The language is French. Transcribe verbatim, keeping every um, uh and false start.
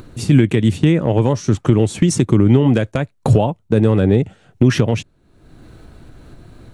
Difficile de le qualifier. En revanche, ce que l'on suit, c'est que le nombre d'attaques croît d'année en année. Nous, chez Orange,